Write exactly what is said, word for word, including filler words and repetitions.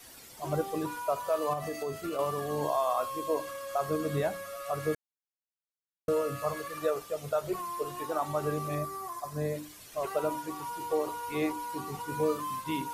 हमारी पुलिस तत्काल वहाँ पे पहुंची और वो आदमी को काबू में लिया और जो तो इन्फॉर्मेशन दिया उसके मुताबिक पुलिस स्टेशन अम्बाझरी में हमने कलम three sixty four A to sixty four G